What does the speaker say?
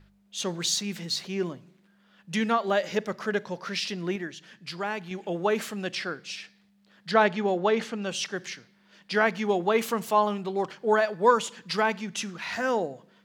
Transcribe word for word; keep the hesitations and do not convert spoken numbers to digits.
So receive His healing. Do not let hypocritical Christian leaders drag you away from the church, drag you away from the Scripture, drag you away from following the Lord, or at worst, drag you to hell